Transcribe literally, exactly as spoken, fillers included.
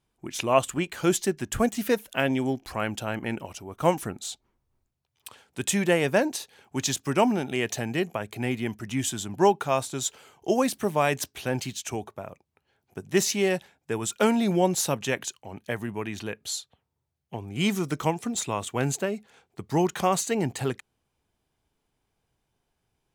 which last week hosted the twenty-fifth Annual Primetime in Ottawa conference. The two-day event, which is predominantly attended by Canadian producers and broadcasters, always provides plenty to talk about. But this year, there was only one subject on everybody's lips. On the eve of the conference last Wednesday, the Broadcasting and Tele